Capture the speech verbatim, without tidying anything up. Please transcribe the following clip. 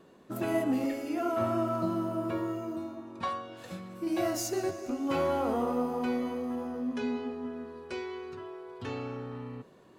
Vimeo, yes it blows.